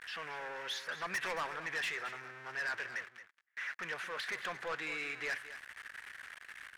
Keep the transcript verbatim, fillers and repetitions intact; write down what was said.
sono, non mi trovavo, non mi piaceva, non, non era per me. Quindi ho, ho scritto un po' di, di